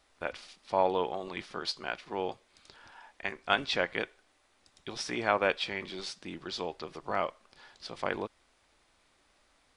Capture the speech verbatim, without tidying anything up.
that follow only first match rule, and uncheck it, you'll see how that changes the result of the route. So if I look